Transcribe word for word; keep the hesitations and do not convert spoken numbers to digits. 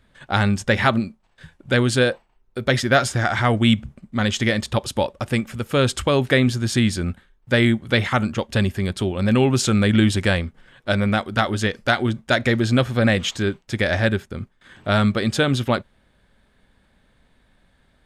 and they haven't. There was a basically that's how we managed to get into top spot. I think for the first twelve games of the season, they they hadn't dropped anything at all, and then all of a sudden they lose a game, and then that that was it. That was that gave us enough of an edge to to get ahead of them. Um, but in terms of like